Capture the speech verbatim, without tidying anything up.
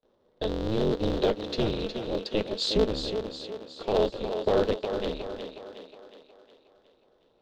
A new inductee will take a pseudonym called Aquatic A.